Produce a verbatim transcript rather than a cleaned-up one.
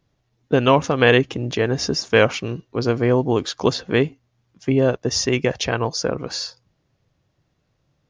The North American Genesis version was available exclusively via the Sega Channel service.